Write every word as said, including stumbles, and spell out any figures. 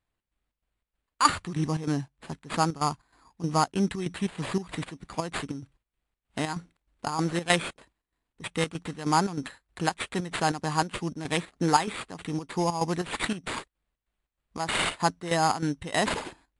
»Ach du lieber Himmel«, sagte Sandra und war intuitiv versucht, sich zu bekreuzigen. »Ja, da haben Sie recht«, bestätigte der Mann und klatschte mit seiner behandschuhten Rechten leicht auf die Motorhaube des Jeeps. »Was hat der an P S?«